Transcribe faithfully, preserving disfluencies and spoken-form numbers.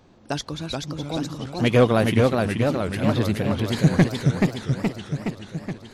Las cosas, las cosas, las cosas. Me quedo con la definición, me quedo con la definición, además es diferente.